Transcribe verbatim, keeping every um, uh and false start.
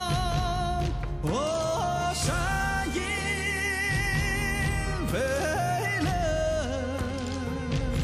哦，山鹰飞。